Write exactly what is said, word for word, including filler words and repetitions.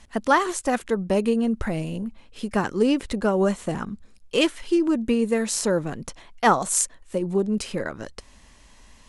At last, after begging and praying, he got leave to go with them, if he would be their servant, else they wouldn't hear of it.